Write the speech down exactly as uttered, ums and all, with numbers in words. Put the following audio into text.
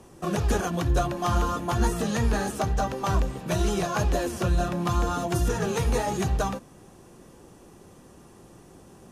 உனக்குற முத்தம்மா மனசுல என்ன சத்தம்மா வெளிய அத சொல்லம்மா உசுரலிங்க யுத்தம்